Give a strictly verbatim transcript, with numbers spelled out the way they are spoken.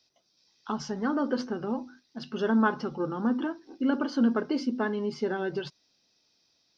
Al senyal del testador, es posarà en marxa el cronòmetre i la persona participant iniciarà l'exercici.